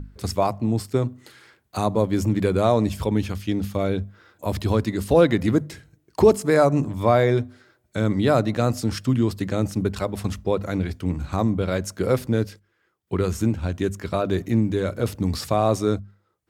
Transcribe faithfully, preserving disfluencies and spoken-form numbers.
etwas warten musste. Aber wir sind wieder da und ich freue mich auf jeden Fall auf die heutige Folge. Die wird kurz werden, weil ähm, ja, die ganzen Studios, die ganzen Betreiber von Sporteinrichtungen haben bereits geöffnet oder sind halt jetzt gerade in der Öffnungsphase.